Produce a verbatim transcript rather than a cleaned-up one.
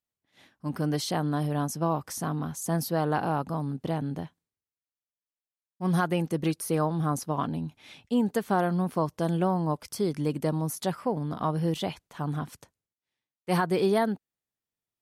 Hon kunde känna hur hans vaksamma, sensuella ögon brände. Hon hade inte brytt sig om hans varning, inte förrän hon fått en lång och tydlig demonstration av hur rätt han haft. Det hade igen